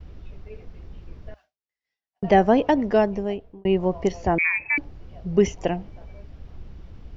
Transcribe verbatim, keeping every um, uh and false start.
давай отгадывай моего персонажа быстро